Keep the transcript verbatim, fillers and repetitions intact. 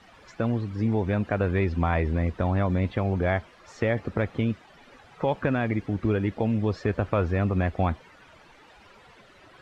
estamos desenvolvendo cada vez mais, né? Então realmente é um lugar certo para quem foca na agricultura ali, como você está fazendo, né, com a